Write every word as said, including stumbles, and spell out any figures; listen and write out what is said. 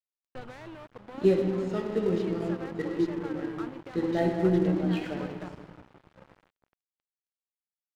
Yes, something is wrong with the paper. The library never strikes.